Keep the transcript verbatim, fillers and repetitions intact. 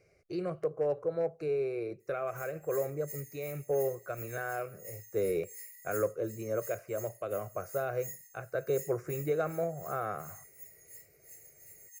y nos tocó como que trabajar en Colombia por un tiempo, caminar, este, a lo, el dinero que hacíamos, pagamos pasajes, hasta que por fin llegamos a